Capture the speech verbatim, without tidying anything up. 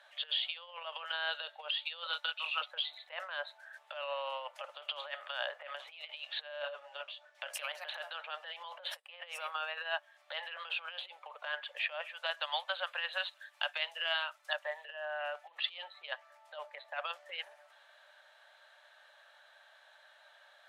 la bona adequació de tots els nostres sistemes per, per tots els temes hídrics, eh, doncs, perquè l'any passat doncs, vam tenir molta sequera i vam haver de prendre mesures importants. Això ha ajudat a moltes empreses a prendre, a prendre consciència del que estaven fent